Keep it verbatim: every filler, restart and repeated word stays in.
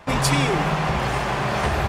team.